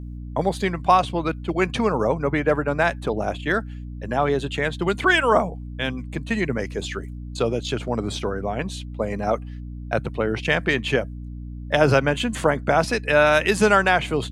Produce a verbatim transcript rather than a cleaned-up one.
Almost seemed impossible to, to win two in a row. Nobody had ever done that until last year. And now he has a chance to win three in a row and continue to make history. So that's just one of the storylines playing out at the Players' Championship. As I mentioned, Frank Bassett uh, is in our Nashville